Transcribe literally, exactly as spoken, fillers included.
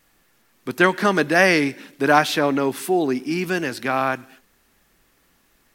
But there'll come a day that I shall know fully, even as God